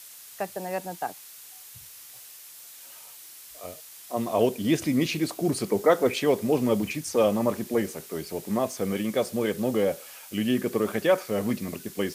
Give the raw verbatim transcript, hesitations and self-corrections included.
Как-то, наверное, так. А, Ан, а вот если не через курсы, то как вообще вот можно обучиться на маркетплейсах? То есть вот у нас наверняка смотрят много людей, которые хотят э, выйти на маркетплейс,